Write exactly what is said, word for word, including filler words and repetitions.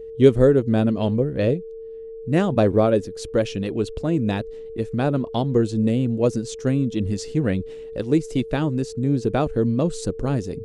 You have heard of Madame Ombre, eh? Now, by Roddy's expression, it was plain that, if Madame Ombre's name wasn't strange in his hearing, at least he found this news about her most surprising.